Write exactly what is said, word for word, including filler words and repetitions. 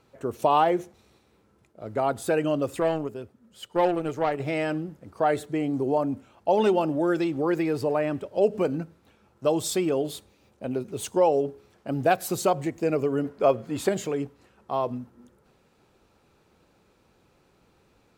Chapter five, uh, God sitting on the throne with a scroll in his right hand, and Christ being the one, only one worthy, worthy as the Lamb to open those seals and the, the scroll. And that's the subject then of the of essentially um,